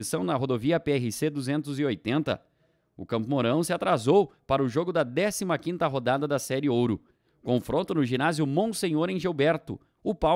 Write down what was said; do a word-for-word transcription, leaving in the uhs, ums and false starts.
São na rodovia P R C duzentos e oitenta. O Campo Mourão se atrasou para o jogo da décima quinta rodada da Série Ouro. Confronto no ginásio Monsenhor em Gilberto. O